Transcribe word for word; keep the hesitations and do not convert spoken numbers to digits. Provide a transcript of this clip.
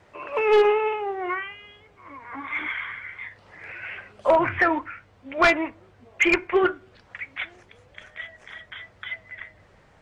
Also, when people